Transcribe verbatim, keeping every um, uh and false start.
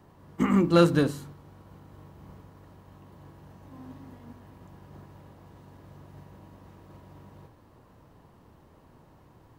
plus this.